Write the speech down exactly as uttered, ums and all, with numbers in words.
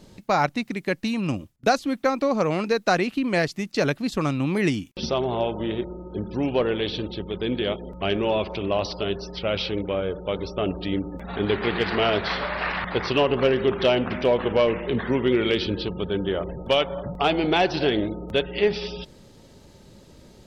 ਭਾਰਤੀ cricket team ਨੂੰ ਦਸ ਵਿਕਟਾਂ ਤੋਂ ਹਰਾਉਣ ਦੇ ਤਾਰੀਖੀ ਮੈਚ ਦੀ ਝਲਕ ਵੀ ਸੁਣਨ ਨੂੰ ਮਿਲੀ। Somehow we improve our relationship with India. I know after last night's thrashing by Pakistan team in the cricket match, it's not a very good time to talk about improving relationship with India. But I'm imagining that if